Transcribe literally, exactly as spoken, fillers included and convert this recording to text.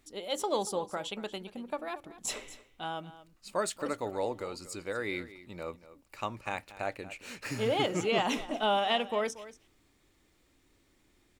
It's a little soul-crushing, but then you can recover afterwards. um, as far as Critical Role goes, it's a very, you know, compact package. It is, yeah. Uh, and of course,